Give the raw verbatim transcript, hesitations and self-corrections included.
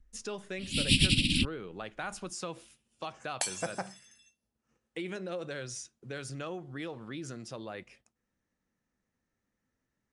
still thinks that it could be true. Like, that's what's so fucked up, is that even though there's there's no real reason to like